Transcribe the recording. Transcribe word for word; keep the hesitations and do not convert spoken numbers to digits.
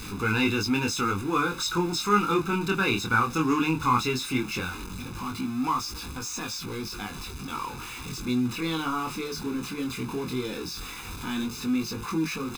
Grenada's Minister of Works calls for an open debate about the ruling party's future. The party must assess where it's at now. It's been three and a half years, going to three and three quarter years, and it's, to me it's a crucial